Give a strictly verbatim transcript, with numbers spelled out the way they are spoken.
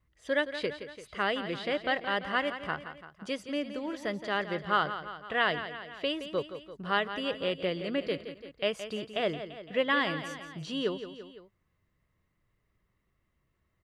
सुरक्षित स्थायी विषय पर आधारित था, जिसमें दूरसंचार विभाग, ट्राई, फेसबुक, भारतीय Airtel limited, S T L, Reliance, जियो